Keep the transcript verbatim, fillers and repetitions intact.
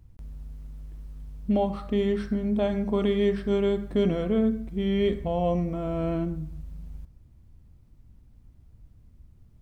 most is, mindenkor és örökkön örökké. Amen.